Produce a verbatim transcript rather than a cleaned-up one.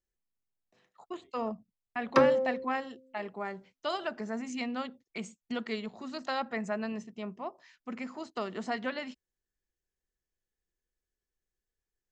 Justo, tal cual, tal cual, tal cual. Todo lo que estás diciendo es lo que yo justo estaba pensando en ese tiempo, porque justo, o sea, yo le dije